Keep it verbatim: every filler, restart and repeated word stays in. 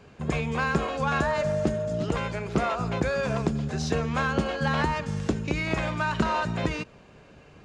Be my wife, looking for a girl to share my life, hear my heartbeat.